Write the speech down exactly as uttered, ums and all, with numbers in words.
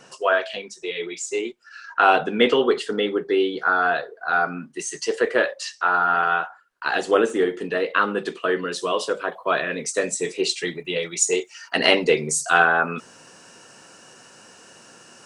why I came to the A O E C. Uh, the middle, which for me would be uh, um, the certificate, uh, as well as the open day and the diploma as well. So I've had quite an extensive history with the A O E C, and endings. Um,